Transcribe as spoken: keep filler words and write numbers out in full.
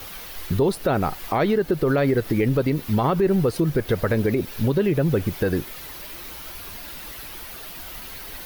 தோஸ்தானா ஆயிரத்து தொள்ளாயிரத்து எண்பதின் மாபெரும் வசூல் பெற்ற படங்களில் முதலிடம் வகித்தது.